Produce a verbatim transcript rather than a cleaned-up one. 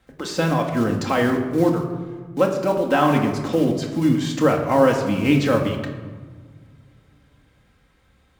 percent off your entire order. Let's double down against colds, flu, strep, R S V, H R V.